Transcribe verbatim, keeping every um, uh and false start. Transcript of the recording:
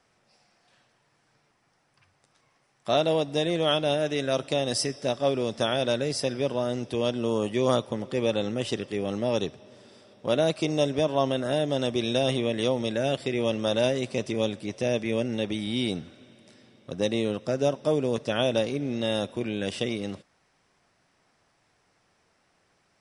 قال: والدليل على هذه الأركان الستة قوله تعالى: ليس البر أن تولوا وجوهكم قبل المشرق والمغرب ولكن البر من آمن بالله واليوم الآخر والملائكة والكتاب والنبيين. ودليل القدر قوله تعالى: إنا كل شيء